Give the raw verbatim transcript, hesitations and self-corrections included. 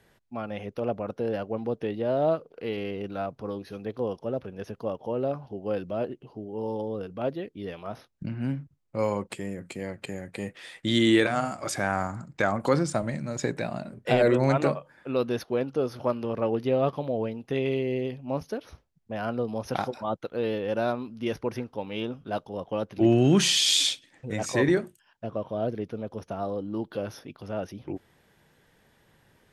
Manejé toda la parte de agua embotellada, eh, la producción de Coca-Cola, aprendí a hacer Coca-Cola, jugo del valle, jugo del valle y demás. Ujú. Ok, ok, ok, ok. Y era, o sea, ¿te daban cosas también? No sé, te daban, en Eh, mi algún momento. hermano, los descuentos, cuando Raúl llevaba como veinte Monsters, me daban los Monsters como Ah, a tr- eh, eran diez por cinco mil, la Coca-Cola trilito, ush, ¿en la Co- serio? la Coca-Cola trilito me costaba dos lucas y cosas así.